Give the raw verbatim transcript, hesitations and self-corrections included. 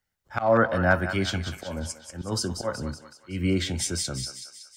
power and navigation performance, and most importantly, aviation systems.